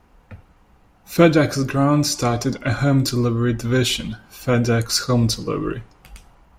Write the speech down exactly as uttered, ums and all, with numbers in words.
FedEx Ground started a home delivery division, FedEx Home Delivery.